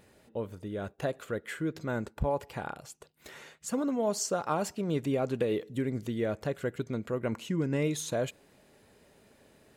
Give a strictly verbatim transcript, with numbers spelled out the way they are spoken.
of the uh, Tech Recruitment Podcast. Someone was uh, asking me the other day during the uh, Tech Recruitment Program Q and A session